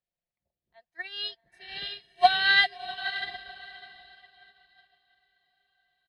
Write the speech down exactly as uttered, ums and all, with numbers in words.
And three, two, one.